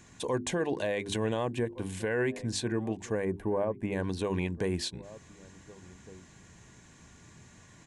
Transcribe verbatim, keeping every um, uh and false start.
or turtle eggs are an object of very considerable trade throughout the Amazonian basin.